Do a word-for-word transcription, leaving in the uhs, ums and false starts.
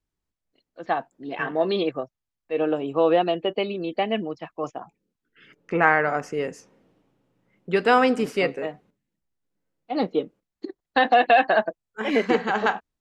O sea, le amo a mis hijos, pero los hijos obviamente te limitan en muchas cosas. Claro, así es. Yo tengo veintisiete. Entonces, en el tiempo. En el tiempo.